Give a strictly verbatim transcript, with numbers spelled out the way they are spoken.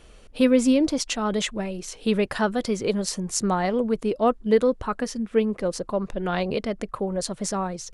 He resumed his childish ways. He recovered his innocent smile, with the odd little puckers and wrinkles accompanying it at the corners of his eyes.